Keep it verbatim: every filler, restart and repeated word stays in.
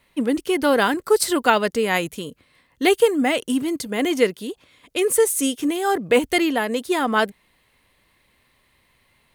event کے دوران کچھ رکاوٹیں آئی تھیں لیکن میں ایونٹ مینیجر کی ان سے سیکھنے اور بہتری لانے کی آمادگی